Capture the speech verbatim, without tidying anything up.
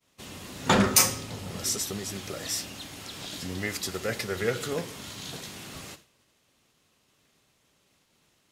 The system is in place. And we move to the back of the vehicle.